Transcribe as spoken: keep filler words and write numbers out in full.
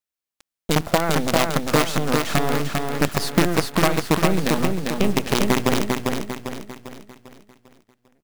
inquiring about the person or time that the Spirit of Christ within them indicated.